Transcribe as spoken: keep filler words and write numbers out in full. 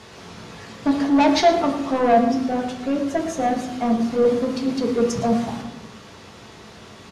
The collection of poems brought great success and celebrity to its author.